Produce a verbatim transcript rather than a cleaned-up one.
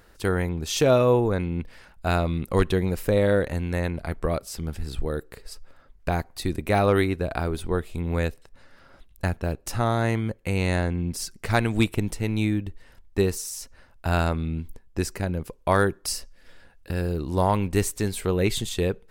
during the show and um, or during the fair, and then I brought some of his works back to the gallery that I was working with at that time, and kind of we continued this um, this kind of art uh, long distance relationship